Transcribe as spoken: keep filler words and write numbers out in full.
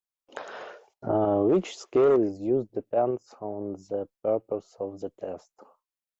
Uh, which scale is used depends on the purpose of the test.